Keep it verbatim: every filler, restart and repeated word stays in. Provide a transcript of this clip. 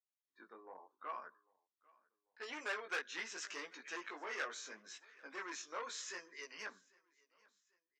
to the law of God. And you know that Jesus came to take away our sins, and there is no sin in him.